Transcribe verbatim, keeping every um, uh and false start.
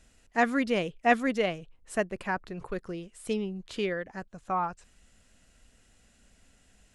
"Every day, every day," said the captain quickly, seeming cheered at the thought.